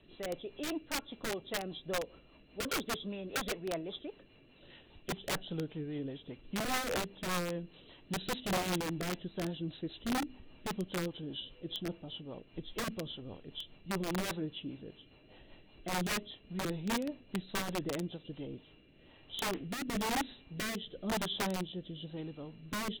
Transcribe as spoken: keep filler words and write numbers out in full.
Zeg je, in practical terms though, what does this mean? Is it realistic? It's absolutely realistic. You know, at uh, the fifty million by two thousand fifteen, people told us it's not possible, it's impossible, it's, you will never achieve it. And yet we are here before the end of the date. So we believe, based on the science that is available, based